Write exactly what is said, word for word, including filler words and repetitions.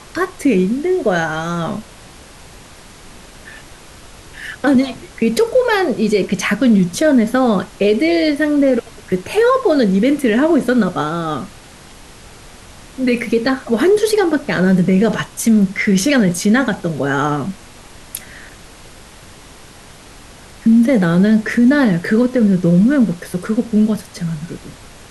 아파트에 있는 거야. 아니, 그 조그만 이제 그 작은 유치원에서 애들 상대로 그 태워보는 이벤트를 하고 있었나 봐. 근데 그게 딱 뭐 한두 시간밖에 안 하는데 내가 마침 그 시간을 지나갔던 거야. 근데 나는 그날 그것 때문에 너무 행복했어. 그거 본 거 자체만으로도.